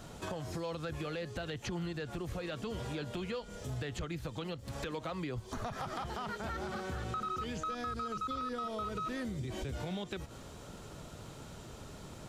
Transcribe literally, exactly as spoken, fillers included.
con flor de violeta, de chutney, de trufa y de atún. Y el tuyo, de chorizo, coño, te lo cambio. Chiste en el estudio, Bertín. Dice, ¿cómo te